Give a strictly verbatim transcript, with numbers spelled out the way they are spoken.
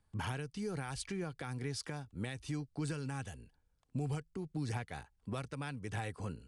भारतीय राष्ट्रिय काङ्ग्रेसका म्याथ्यू कुजलनादन मुभट्टुपुझाका वर्तमान विधायक हुन्।